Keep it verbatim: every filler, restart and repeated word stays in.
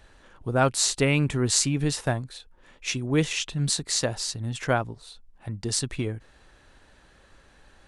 Without staying to receive his thanks, she wished him success in his travels and disappeared.